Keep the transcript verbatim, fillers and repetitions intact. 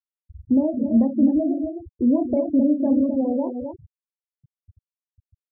मैं बस मतलब वो टेस्ट नहीं करना रहेगा